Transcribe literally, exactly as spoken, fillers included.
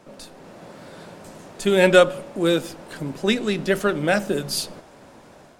to end up with completely different methods